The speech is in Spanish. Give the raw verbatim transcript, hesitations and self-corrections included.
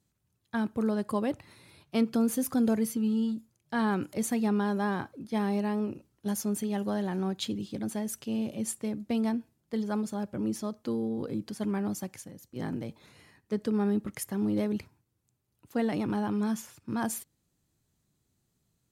uh, por lo de COVID. Entonces, cuando recibí um, esa llamada, ya eran las once y algo de la noche y dijeron, ¿sabes qué? Este, vengan, te les vamos a dar permiso tú y tus hermanos a que se despidan de, de tu mami porque está muy débil. Fue la llamada más, más